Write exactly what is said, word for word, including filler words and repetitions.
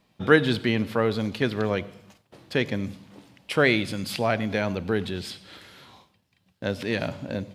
bridges being frozen. Kids were like taking trays and sliding down the bridges. As yeah, and